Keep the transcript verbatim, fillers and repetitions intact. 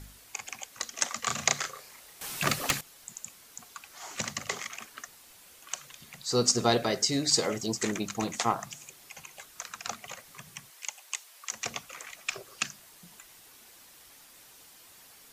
So let's divide it by two, so everything's going to be zero point five.